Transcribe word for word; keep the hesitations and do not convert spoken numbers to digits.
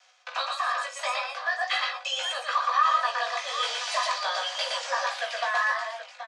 ทั้งสามสิบแสนดีสุดของภาคในกลางคืนจากตอนนี้ที่มีพลังสบาย